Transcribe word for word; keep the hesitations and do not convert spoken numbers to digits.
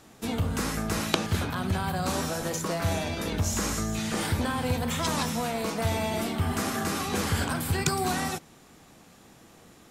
I'm not over the stairs, not even halfway there. I'm sick of